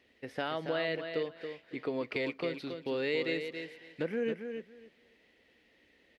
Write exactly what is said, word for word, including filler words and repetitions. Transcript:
estaba muerto y como que él con sus poderes... No, no, no, no.